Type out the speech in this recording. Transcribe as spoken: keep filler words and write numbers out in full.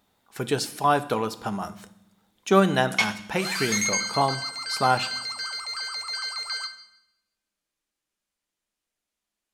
for just five dollars per month. Join them at patreon.com slash